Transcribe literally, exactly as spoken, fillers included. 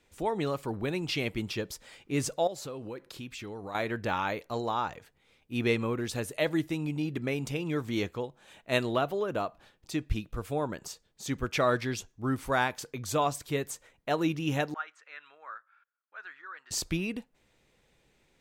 Formula for winning championships is also what keeps your ride or die alive. eBay Motors has everything you need to maintain your vehicle and level it up to peak performance. Superchargers, roof racks, exhaust kits, L E D headlights, and more. Whether you're into speed